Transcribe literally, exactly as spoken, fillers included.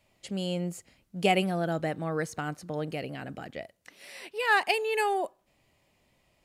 which means getting a little bit more responsible and getting on a budget. Yeah. And, you know,